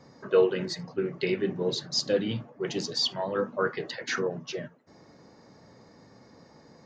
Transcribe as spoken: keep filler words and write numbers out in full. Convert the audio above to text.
Buildings include David Wilson Study, which is a smaller architectural gem.